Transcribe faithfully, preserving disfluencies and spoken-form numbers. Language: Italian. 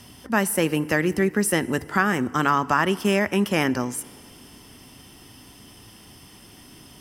By saving thirty-three percent with Prime on all body care and candles.